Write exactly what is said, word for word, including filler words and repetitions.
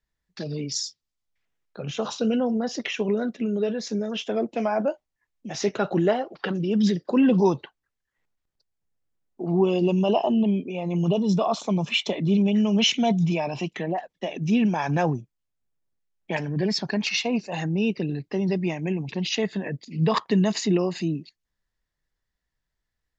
تدريس. كان شخص منهم ماسك شغلانة المدرس اللي أنا اشتغلت معاه ده، ماسكها كلها وكان بيبذل كل جهده. ولما لقى إن يعني المدرس ده أصلا مفيش تقدير منه، مش مادي على فكرة، لا تقدير معنوي. يعني المدرس ما كانش شايف أهمية اللي التاني ده بيعمله، ما كانش شايف الضغط النفسي اللي هو فيه.